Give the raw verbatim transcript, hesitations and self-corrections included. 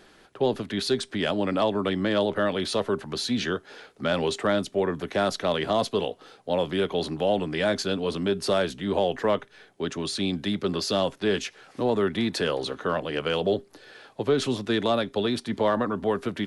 twelve fifty-six p m when an elderly male apparently suffered from a seizure. The man was transported to the Cass County Hospital. One of the vehicles involved in the accident was a mid-sized U-Haul truck, which was seen deep in the south ditch. No other details are currently available. Officials at the Atlantic Police Department report fifty